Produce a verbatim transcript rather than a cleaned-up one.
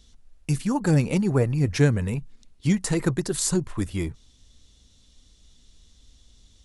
If you're going anywhere near Germany, you take a bit of soap with you.